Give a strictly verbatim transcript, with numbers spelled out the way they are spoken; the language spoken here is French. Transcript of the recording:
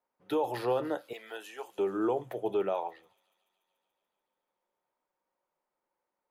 d'or jaune et mesure de long pour de large.